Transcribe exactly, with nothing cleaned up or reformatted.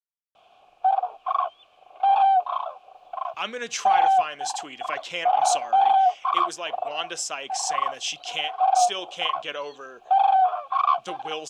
I'm going to try to find this tweet. If I can't, I'm sorry. It was like Wanda Sykes saying that she can't, still can't get over the Will